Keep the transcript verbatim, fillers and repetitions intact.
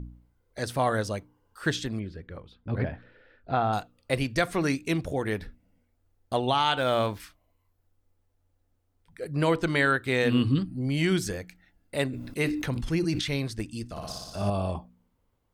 as far as like Christian music goes. Okay. Right? Uh, and he definitely imported a lot of North American mm-hmm. music, and it completely changed the ethos. Oh.